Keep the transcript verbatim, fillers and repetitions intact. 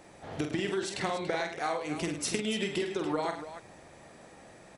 The Beavers come back out and continue to give the Rock